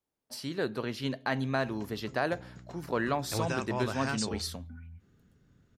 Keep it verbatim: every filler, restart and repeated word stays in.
D'origine animale ou végétale, couvre l'ensemble des besoins du nourrisson.